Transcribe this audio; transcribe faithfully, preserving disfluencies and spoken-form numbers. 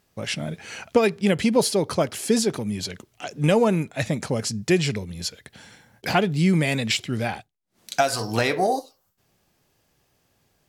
collection idea. But like, you know, people still collect physical music. No one, I think, collects digital music. How did you manage through that? As a label?